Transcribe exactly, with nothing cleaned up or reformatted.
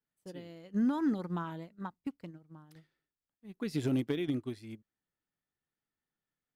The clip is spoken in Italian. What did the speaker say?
Sì. Non normale, ma più che normale. E questi sono i periodi in cui si